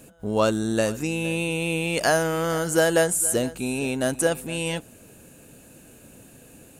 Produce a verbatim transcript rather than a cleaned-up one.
والذي أنزل السكينة في